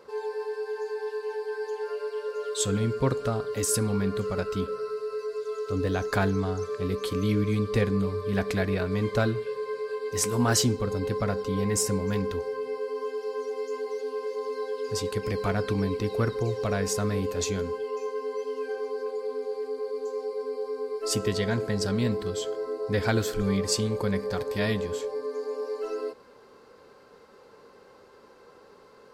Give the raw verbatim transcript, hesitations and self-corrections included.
Solo importa este momento para ti, donde la calma, el equilibrio interno y la claridad mental es lo más importante para ti en este momento. Así que prepara tu mente y cuerpo para esta meditación. Si te llegan pensamientos, déjalos fluir sin conectarte a ellos.